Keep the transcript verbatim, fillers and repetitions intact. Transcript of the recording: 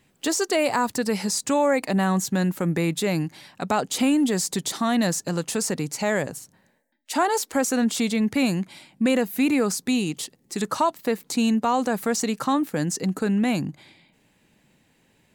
Just a day after the historic announcement from Beijing about changes to China's electricity tariff, China's President Xi Jinping made a video speech to the COP fifteen Biodiversity Conference in Kunming.